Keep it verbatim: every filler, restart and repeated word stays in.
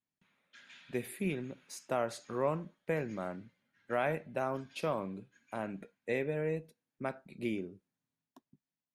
The film stars Ron Perlman, Rae Dawn Chong, and Everett McGill.